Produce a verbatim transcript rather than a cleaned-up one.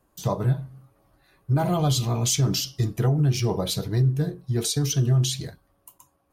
L'obra narra les relacions entre una jove serventa i el seu senyor ancià.